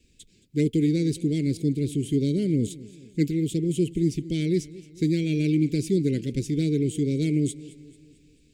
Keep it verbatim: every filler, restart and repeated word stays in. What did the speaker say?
de autoridades cubanas contra sus ciudadanos. Entre los abusos principales señala la limitación de la capacidad de los ciudadanos